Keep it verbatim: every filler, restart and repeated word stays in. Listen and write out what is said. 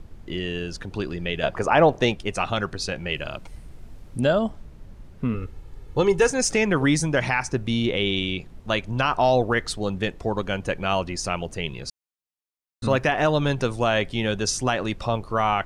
is completely made up, because I don't think it's one hundred percent made up. No? Hmm. Well, I mean, doesn't it stand to reason there has to be a, like, not all Ricks will invent portal gun technology simultaneously. So, like, that element of, like, you know, this slightly punk rock,